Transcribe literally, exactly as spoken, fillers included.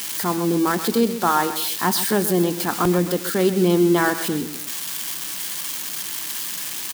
commonly marketed by AstraZeneca under the trade name Narcan.